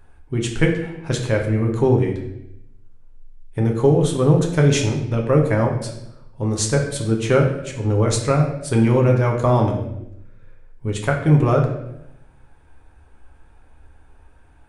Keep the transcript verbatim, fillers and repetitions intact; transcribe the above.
which Pip has carefully recorded. In the course of an altercation that broke out on the steps of the church of Nuestra Senora del Carmen, which Captain Blood